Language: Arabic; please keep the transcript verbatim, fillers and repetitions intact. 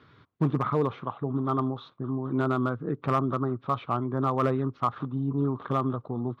كنت باحاول أشرح لهم إن أنا مسلم وإن أنا ما الكلام ده ما ينفعش عندنا ولا ينفع في ديني والكلام ده كله.